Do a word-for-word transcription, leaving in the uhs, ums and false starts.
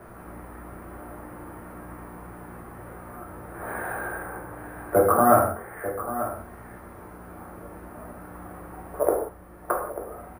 The crunch, the crunch.